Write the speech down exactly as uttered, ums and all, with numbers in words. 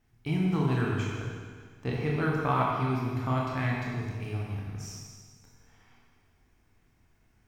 in the literature that Hitler thought he was in contact with aliens.